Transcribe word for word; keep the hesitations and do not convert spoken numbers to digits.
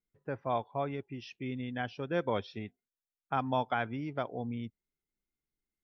اتفاقهای پیشبینی نشده باشید، اما قوی و امید